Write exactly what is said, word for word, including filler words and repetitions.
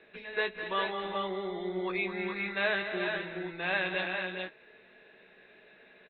استكبروا إنا كنا لكم